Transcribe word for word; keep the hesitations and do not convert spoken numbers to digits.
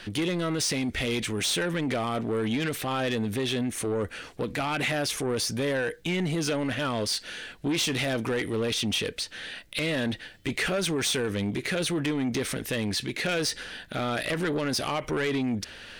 getting on the same page. We're serving God. We're unified in the vision for what God has for us there in his own house. We should have great relationships. And because we're serving, because we're doing different things, because uh, everyone is operating